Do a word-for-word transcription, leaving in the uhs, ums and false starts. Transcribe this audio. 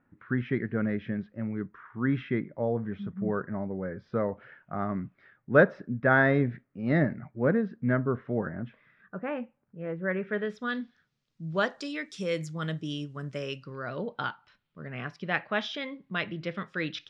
Appreciate your donations, and we appreciate all of your support mm-hmm. in all the ways. So um, let's dive in. What is number four, Ange? Okay, you guys ready for this one? What do your kids want to be when they grow up? We're going to ask you that question. Might be different for each